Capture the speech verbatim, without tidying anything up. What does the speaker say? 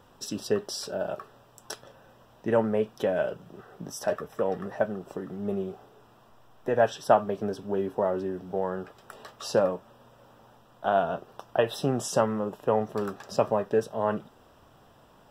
sixty-six, uh, they don't make uh, this type of film. They haven't for many. They've actually stopped making this way before I was even born. So uh, I've seen some of the film for something like this on